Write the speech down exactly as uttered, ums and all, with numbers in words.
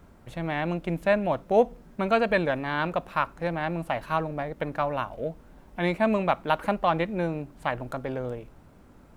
ใช่ไหมมึงกินเส้นหมดปุ๊บมันก็จะเป็นเหลือน้ำกับผักใช่ไหมมึงใส่ข้าวลงไปเป็นเกาเหลาอันนี้แค่มึงแบบรัดขั้นตอนนิดนึงใส่ลงกันไปเลย